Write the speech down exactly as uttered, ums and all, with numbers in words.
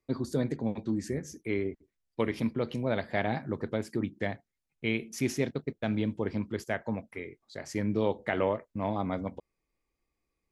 justamente como tú dices, eh, por ejemplo, aquí en Guadalajara, lo que pasa es que ahorita eh, sí es cierto que también, por ejemplo, está como que, o sea, haciendo calor, ¿no? A más no